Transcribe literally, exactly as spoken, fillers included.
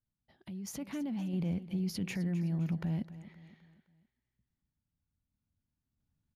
I used to kind of hate it. It used to trigger me a little bit.